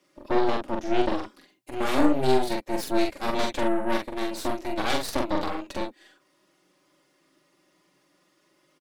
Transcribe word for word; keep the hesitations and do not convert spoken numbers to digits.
Hola Podrida. In my own music this week, I'd like to recommend something that I've stumbled onto.